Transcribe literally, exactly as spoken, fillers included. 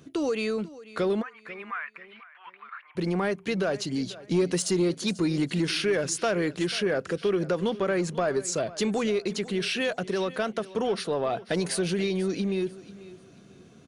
Колыма не принимает людей подлых, принимает предателей. И это стереотипы или клише, старые клише, от которых давно пора избавиться. Тем более эти клише от релокантов прошлого. Они, к сожалению, имеют...